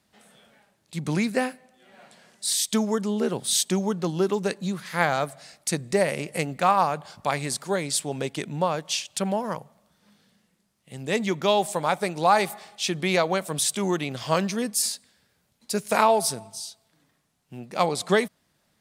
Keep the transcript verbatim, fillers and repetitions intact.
Do you believe that? Steward little. Steward the little that you have today, and God, by his grace, will make it much tomorrow. And then you'll go from, I think life should be, I went from stewarding hundreds to thousands. And I was grateful.